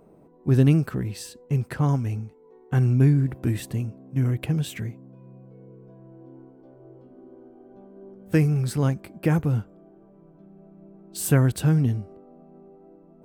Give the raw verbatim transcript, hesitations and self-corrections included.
with an increase in calming and mood-boosting neurochemistry. Things like GABA, serotonin,